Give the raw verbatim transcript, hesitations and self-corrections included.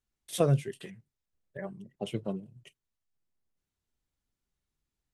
추천해 줄게. 내가 한번 봐줄 거면.